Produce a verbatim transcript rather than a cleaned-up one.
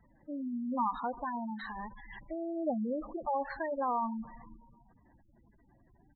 อืมหมอเข้าใจนะคะอืมอย่างนี้คุณโอ๊ตเคยลอง